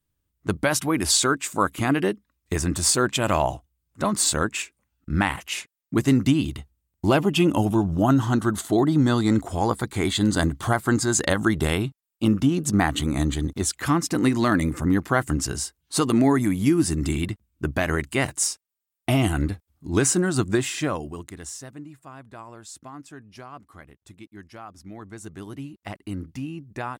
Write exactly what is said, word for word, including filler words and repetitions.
The best way to search for a candidate isn't to search at all. Don't search. Match with Indeed. Leveraging over one hundred forty million qualifications and preferences every day, Indeed's matching engine is constantly learning from your preferences. So the more you use Indeed, the better it gets. And listeners of this show will get a seventy-five dollars sponsored job credit to get your jobs more visibility at Indeed dot